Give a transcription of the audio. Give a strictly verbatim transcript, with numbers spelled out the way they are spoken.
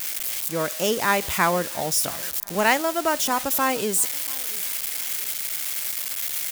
your A I-powered all-star. What I love about Shopify is